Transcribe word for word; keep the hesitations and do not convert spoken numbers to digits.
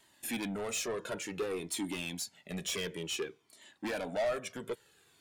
defeated North Shore Country Day in two games in the championship. We had a large group of